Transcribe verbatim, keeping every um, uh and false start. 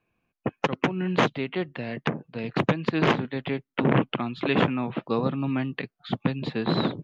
Proponents stated that the expenses related to translation of government expenses